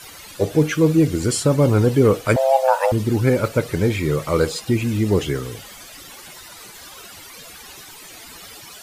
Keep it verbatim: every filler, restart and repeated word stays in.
Opočlověk ze savan nebyl ani ani druhé a tak nežil, ale stěží živořil.